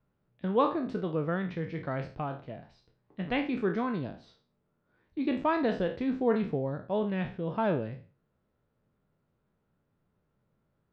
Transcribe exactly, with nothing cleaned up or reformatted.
And welcome to the Laverne Church of Christ podcast, and thank you for joining us. You can find us at two forty-four Old Nashville Highway.